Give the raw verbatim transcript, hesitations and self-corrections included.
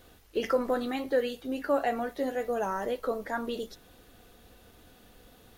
Il componimento ritmico è molto irregolare, con cambi di